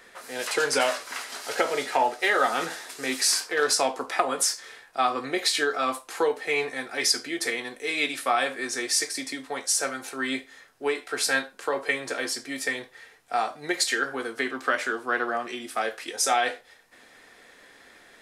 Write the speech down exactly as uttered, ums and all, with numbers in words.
And it turns out a company called Aeron makes aerosol propellants of a mixture of propane and isobutane, and A eighty-five is a sixty-two point seven three weight percent propane to isobutane uh, mixture with a vapor pressure of right around eighty-five P S I.